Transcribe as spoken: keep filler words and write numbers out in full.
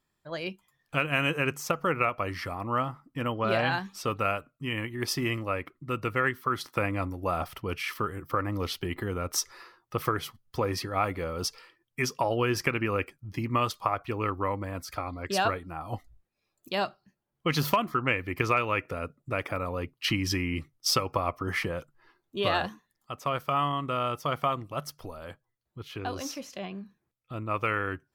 really. And, and, it, and it's separated out by genre in a way, yeah. so that you know you're seeing like the, the very first thing on the left, which for for an English speaker, that's the first place your eye goes, is always going to be like the most popular romance comics yep. right now. Yep. Which is fun for me because I like that that kind of like cheesy soap opera shit. Yeah. But that's how I found. Uh, that's how I found Let's Play, which is oh interesting. Another